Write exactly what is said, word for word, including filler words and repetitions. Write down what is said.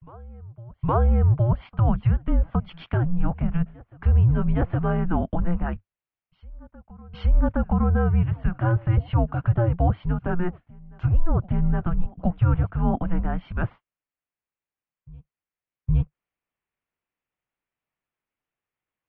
まん延防止等重点措置期間における区民の皆様へのお願い。新型コロナウイルス感染症拡大防止のため、次の点などにご協力をお願いします。